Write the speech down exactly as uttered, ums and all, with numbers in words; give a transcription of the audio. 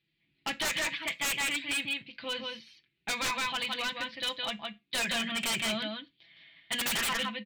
I don't know if set dates or anything because around college work and stuff, I don't know when I'm going to get it done. And I'm going to have a